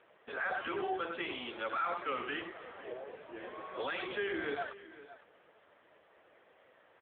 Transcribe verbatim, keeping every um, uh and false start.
That's Jewel Mateen of Alcovy. Lane two is